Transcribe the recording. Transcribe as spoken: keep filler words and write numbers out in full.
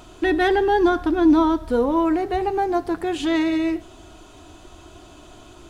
Les belles menottes, menottes, oh les belles menottes que j'ai.